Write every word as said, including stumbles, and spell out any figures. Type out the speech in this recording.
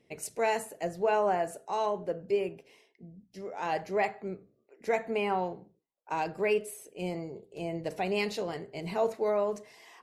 Express, as well as all the big uh, direct direct mail uh, greats in in the financial and, and health world.